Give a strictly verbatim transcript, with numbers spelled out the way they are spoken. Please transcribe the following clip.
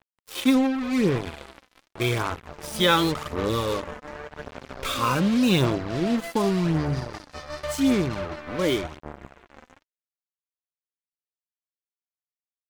秋月两相和，潭面无风镜未